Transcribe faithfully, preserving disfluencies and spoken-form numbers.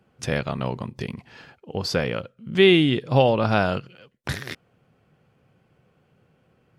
presenterar någonting och säger vi har det här